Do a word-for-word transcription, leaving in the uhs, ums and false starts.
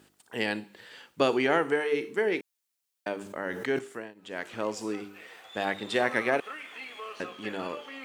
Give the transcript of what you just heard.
And but we are very, very have our good friend Jack Helsley back. And Jack, I got, you know.